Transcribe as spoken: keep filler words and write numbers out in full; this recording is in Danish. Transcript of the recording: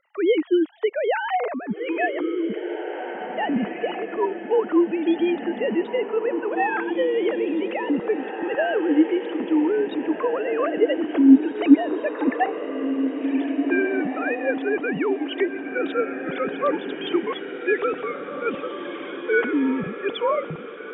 For Jesus, sikker jeg, men sikker jeg. Jeg er nysgerrig på, hvor du vil i Jesus. Jeg er nysgerrig på, hvem du er. Jeg vil egentlig gerne følge med dig ud i det, som du, som du går og laver. Er det rigtigt, du tænker, at jeg konkret? Nej, jeg føler jo måske, altså, jeg tror, du er sikker. Jeg tror,